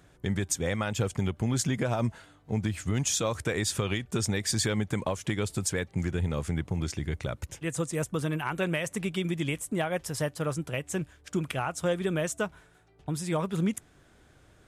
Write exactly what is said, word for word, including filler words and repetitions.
wenn wir zwei Mannschaften in der Bundesliga haben. Und ich wünsche es auch der S V Ried, dass nächstes Jahr mit dem Aufstieg aus der zweiten wieder hinauf in die Bundesliga klappt. Jetzt hat es erstmal so einen anderen Meister gegeben wie die letzten Jahre, seit zweitausenddreizehn. Sturm Graz heuer wieder Meister. Haben Sie sich auch ein bisschen mit